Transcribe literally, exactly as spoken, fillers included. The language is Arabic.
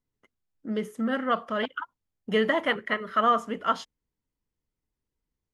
مسمرة بطريقة، جلدها كان كان خلاص بيتقشر.